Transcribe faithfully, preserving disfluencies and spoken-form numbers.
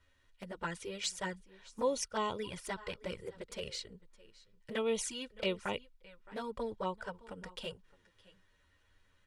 And the vizier's son most gladly accepted the invitation, and received a right noble welcome from the king.